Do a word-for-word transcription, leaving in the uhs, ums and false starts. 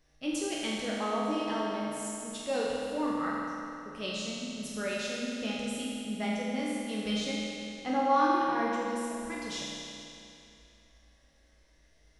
Into it enter all of the elements which go to form art: vocation, inspiration, fantasy, inventiveness, ambition, and the long and arduous apprenticeship.